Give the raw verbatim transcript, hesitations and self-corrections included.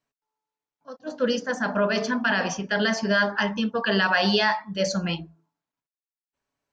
Otros turistas aprovechan para visitar la ciudad al tiempo que la bahía de Somé.